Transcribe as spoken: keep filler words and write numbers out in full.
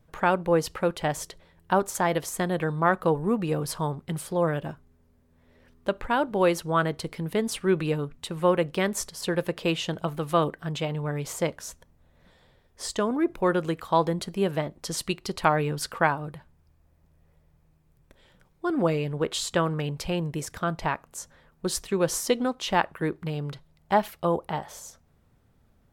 Proud Boys protest outside of Senator Marco Rubio's home in Florida. The Proud Boys wanted to convince Rubio to vote against certification of the vote on January sixth. Stone reportedly called into the event to speak to Tarrio's crowd. One way in which Stone maintained these contacts was through a Signal chat group named F O S.